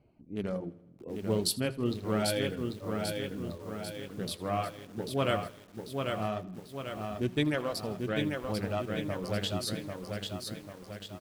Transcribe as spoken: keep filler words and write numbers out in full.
you know, you know Will Smith was right, Smith was right, Smith was right, Chris Rock, Chris whatever, Rock, whatever, um, whatever. The thing that Russell, the thing that Russell pointed out, right, that was actually, that was actually, that was actually.